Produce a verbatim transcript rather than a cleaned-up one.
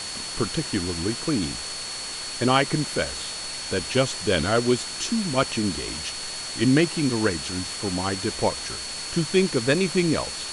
particularly clean, and I confess that just then I was too much engaged in making arrangements for my departure to think of anything else